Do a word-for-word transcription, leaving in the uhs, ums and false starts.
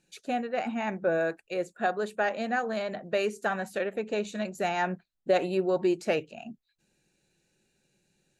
candidate handbook is published by N L N based on the certification exam that you will be taking.